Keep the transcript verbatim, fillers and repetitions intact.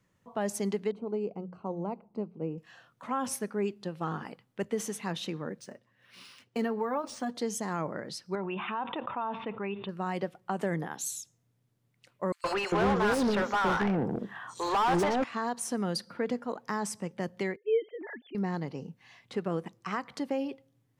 help us individually and collectively cross the great divide. But this is how she words it. In a world such as ours, where we have to cross the great divide of otherness, or we will not survive, love is perhaps the most critical aspect that there is in our humanity to both activate